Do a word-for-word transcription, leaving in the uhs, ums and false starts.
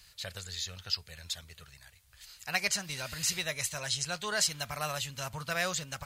certes decisions que superen l'àmbit ordinari. En aquest sentit, al principi d'aquesta legislatura, si hem de parlar de la Junta de Portaveus, hem de